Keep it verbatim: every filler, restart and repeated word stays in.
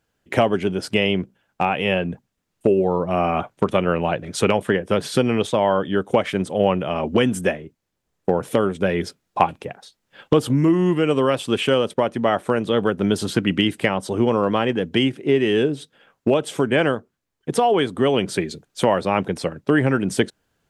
coverage of this game uh, in for uh, for Thunder and Lightning. So don't forget to send us our your questions on uh, Wednesday for Thursday's podcast. Let's move into the rest of the show. That's brought to you by our friends over at the Mississippi Beef Council, who want to remind you that beef, it is what's for dinner. It's always grilling season, as far as I'm concerned. three hundred sixty